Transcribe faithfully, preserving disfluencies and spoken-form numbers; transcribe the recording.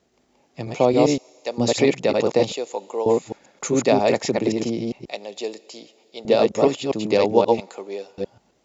Employees demonstrate their potential for growth through their flexibility and agility in their approach to their work and career.